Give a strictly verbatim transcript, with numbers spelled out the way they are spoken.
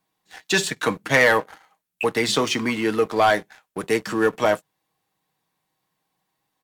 just to compare what their social media look like, what their career platform.